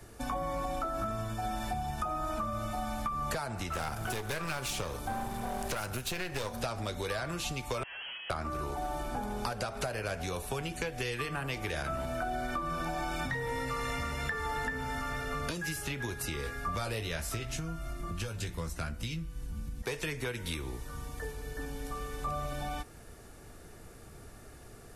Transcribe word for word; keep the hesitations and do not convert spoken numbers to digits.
Candida de Bernard Shaw. Traducere de Octav Măgureanu și Nicolae Andru. Adaptare radiofonică de Elena Negreanu. În distribuție Valeria Seciu, George Constantin, Petre Gheorghiu.